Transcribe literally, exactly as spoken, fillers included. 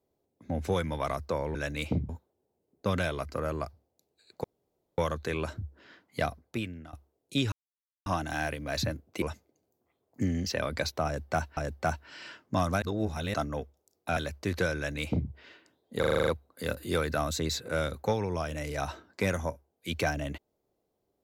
mun voimavarat on ollut niin todella, todella kortilla ja pinna ihan äärimmäisen tila. Mm, se oikeastaan, että, että mä oon vähän uhalitannut äälle tytölleni, jo, jo, joita on siis ö, koululainen ja kerhoikäinen